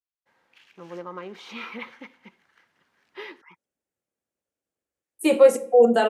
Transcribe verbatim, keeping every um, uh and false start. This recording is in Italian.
Non voleva mai uscire. Sì, poi si puntano